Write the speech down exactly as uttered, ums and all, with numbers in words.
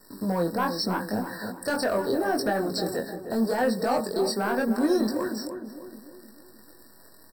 mooie plaatjes maken, dat er ook inhoud bij moet zitten. En juist dat is waar het boeiend wordt.